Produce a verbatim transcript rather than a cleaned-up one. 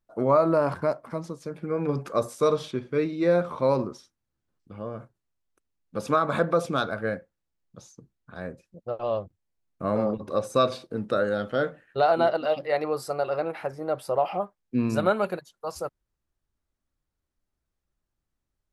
ولا خ... خمسة وتسعين في المية ما بتأثرش فيا خالص. اللي هو بسمع، بحب اسمع الاغاني بس عادي. اه. هو ما اه. بتأثرش انت يعني فاهم. لا انا الأغ- يعني بص، انا الاغاني الحزينه بصراحه امم. زمان ما كانتش بتاثر